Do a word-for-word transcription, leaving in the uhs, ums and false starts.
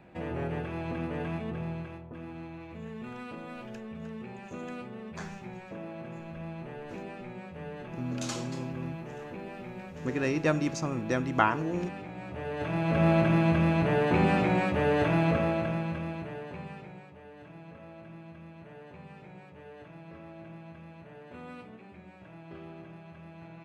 Mấy cái đấy đem đi xong rồi đem đi bán cũng